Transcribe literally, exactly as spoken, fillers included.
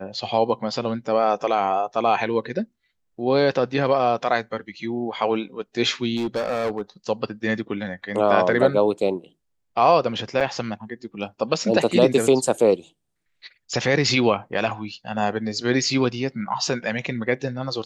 صحابك مثلا، وانت بقى طالع طالعه حلوه كده، وتقضيها بقى طلعت باربيكيو، وحاول وتشوي بقى وتظبط الدنيا دي كلها هناك انت اه، ده تقريبا. جو تاني. اه، ده مش هتلاقي احسن من الحاجات دي كلها. طب بس انت انت احكي لي طلعت انت فين بت... سفاري؟ سفاري سيوه، يا لهوي، انا بالنسبه لي سيوه ديت من احسن الاماكن بجد ان انا